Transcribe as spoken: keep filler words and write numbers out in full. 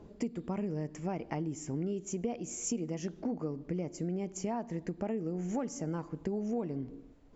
Ты тупорылая тварь, Алиса. Умнее тебя из Сири даже Google, блядь. У меня театры тупорылые. Уволься нахуй, ты уволен.